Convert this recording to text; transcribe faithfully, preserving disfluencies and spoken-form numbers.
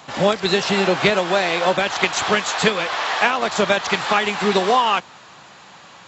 Point position, it'll get away. Ovechkin sprints to it. Alex Ovechkin fighting through the wall.